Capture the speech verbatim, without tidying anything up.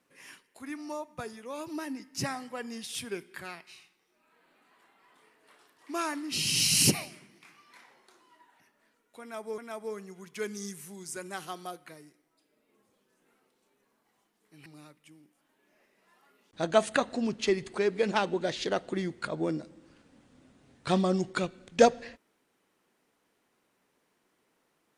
kuri mobile money cyangwa nishyure cash. Mani she ko nabo nabonye uburyo nivuza nahamagaye mwabyu agafuka k'umuceri twebwe ntago gashira kuri ukabona kamanuka dap